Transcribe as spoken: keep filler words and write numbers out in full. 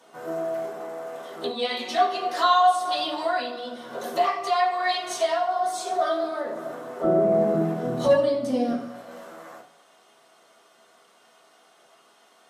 And yeah, your drunken calls may worry me, but the fact I worry tells you I'm holding down.